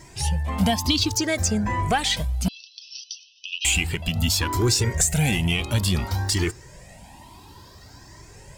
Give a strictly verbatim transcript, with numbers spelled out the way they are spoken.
До встречи в темноте. Ваша Тихо пятьдесят восемь, строение один. Телефон.